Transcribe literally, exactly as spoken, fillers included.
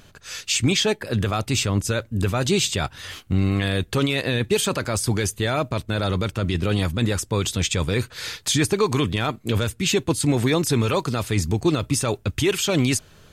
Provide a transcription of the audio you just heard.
Śmiszek dwa tysiące dwadzieścia. To nie pierwsza taka sugestia partnera Roberta Biedronia w mediach społecznościowych. trzydziestego grudnia we wpisie podsumowującym rok na Facebooku napisał: pierwsza nie